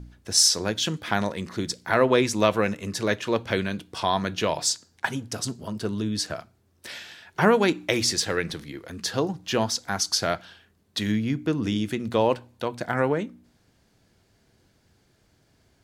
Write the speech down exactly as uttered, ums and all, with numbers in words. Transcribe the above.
The selection panel includes Arroway's lover and intellectual opponent Parma Joss, and he doesn't want to lose her. Arroway aces her interview until Joss asks her, "Do you believe in God, Doctor Arroway?"